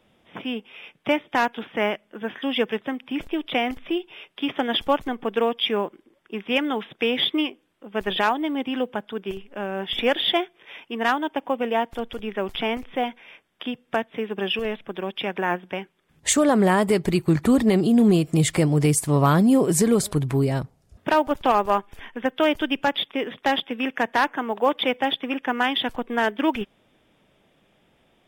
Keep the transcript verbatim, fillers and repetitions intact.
Si. Te statuse zaslužijo predvsem tisti učenci, ki so na športnem področju izjemno uspešni, v državnem merilu pa tudi uh, širše, in ravno tako velja to tudi za učence, ki pa se izobražujejo z področja glasbe. Šola mlade pri kulturnem in umetniškem udejstvovanju zelo spodbuja. Prav gotovo. Zato je tudi pač ta številka taka, mogoče je ta številka manjša kot na drugih